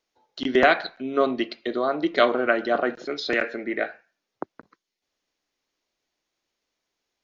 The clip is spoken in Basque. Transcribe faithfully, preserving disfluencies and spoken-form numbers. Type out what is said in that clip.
Kideak nondik edo handik aurrera jarraitzen saiatzen dira.